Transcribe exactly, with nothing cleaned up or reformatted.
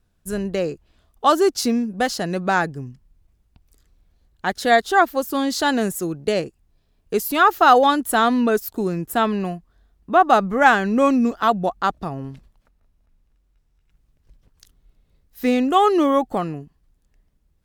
dzen dɛ ɔdze kyim bɛhyɛ ne baage mu. Akyerɛkyerɛfo nso nhyɛ no nsew dɛ esuafo a wɔntaa mma skuul ntam no bɛba bere a nnɔnnu abɔ apaw. Fi nnɔnnu rekɔ no,